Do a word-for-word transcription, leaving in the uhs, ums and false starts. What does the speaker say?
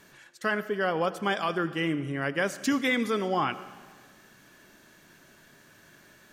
I was trying to figure out what's my other game here. I guess two games in one.